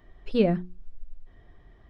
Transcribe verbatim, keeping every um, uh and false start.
Peer.